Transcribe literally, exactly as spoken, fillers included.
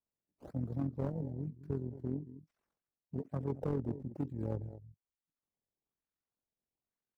Son grand-père, Louis Queredo, est avocat et député du Havre.